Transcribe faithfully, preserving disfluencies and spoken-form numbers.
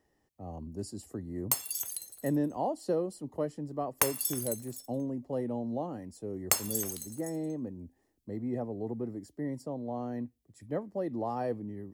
um, this is for you. And then also some questions about folks who have just only played online. So you're familiar with the game and maybe you have a little bit of experience online, but you've never played live and you're